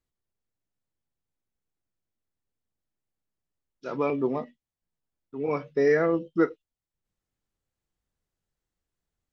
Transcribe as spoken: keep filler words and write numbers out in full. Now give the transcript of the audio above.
Dạ vâng, đúng ạ. Đúng rồi, cái ờ, việc